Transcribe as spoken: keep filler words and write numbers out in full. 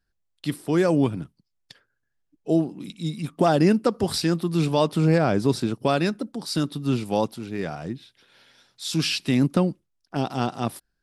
que foi à urna. Ou, e, e quarenta por cento dos votos reais, ou seja, quarenta por cento dos votos reais sustentam a, a, a